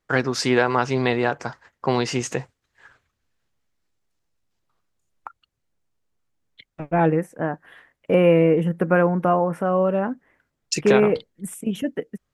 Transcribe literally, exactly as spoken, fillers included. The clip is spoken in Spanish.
reducida, más inmediata, como hiciste. Morales, ah, eh, yo te pregunto a vos ahora Sí, claro. que si yo te,